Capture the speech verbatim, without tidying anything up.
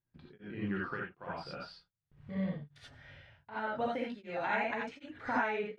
in your creative process? Mm. Uh, well, thank you. I, I take pride